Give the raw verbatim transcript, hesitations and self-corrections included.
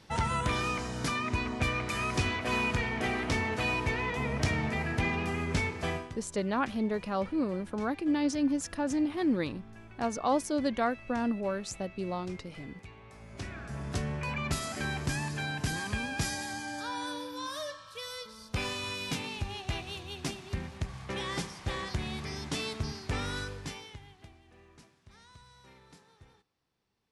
This did not hinder Calhoun from recognizing his cousin Henry as also the dark brown horse that belonged to him.